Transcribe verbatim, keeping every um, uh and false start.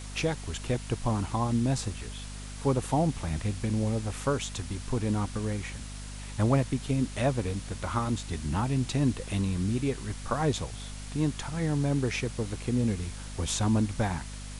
Check was kept upon Hahn messages, for the foam plant had been one of the first to be put in operation, and when it became evident that the Hahns did not intend any immediate reprisals, the entire membership of the community was summoned back,